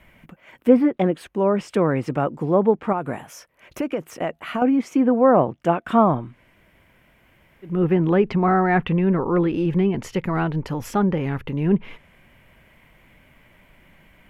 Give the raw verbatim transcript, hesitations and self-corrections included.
Visit and explore stories about global progress. Tickets at how do you see the world dot com. Move in late tomorrow afternoon or early evening and stick around until Sunday afternoon.